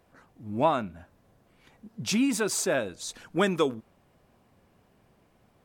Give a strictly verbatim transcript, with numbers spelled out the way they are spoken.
one. Jesus says, when the